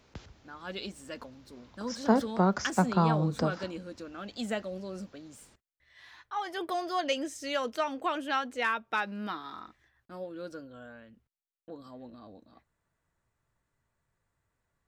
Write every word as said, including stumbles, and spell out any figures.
然后他就一直在工作，然后我就想说，啊，是你要我出来跟你喝酒，然后你一直在工作是什么意思？啊，我就工作临时有状况需要加班嘛，然后我就整个人问号问号问号。